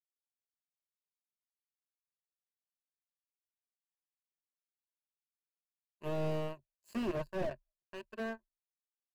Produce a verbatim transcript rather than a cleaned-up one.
Eh, sí, o sea, Petra